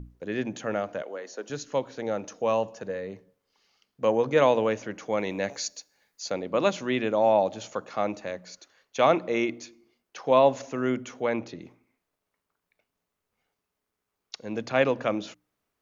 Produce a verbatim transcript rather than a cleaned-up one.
but it didn't turn out that way. So just focusing on twelve today, but we'll get all the way through twenty next Sunday. But let's read it all just for context. John eight, twelve through twenty. And the title comes